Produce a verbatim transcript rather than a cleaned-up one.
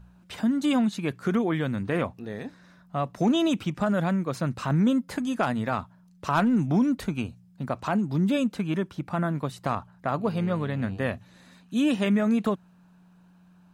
편지 형식의 글을 올렸는데요. 네. 아, 본인이 비판을 한 것은 반민특위가 아니라 반문특위, 그러니까 반문재인 특위를 비판한 것이다라고 해명을 했는데 이 해명이 더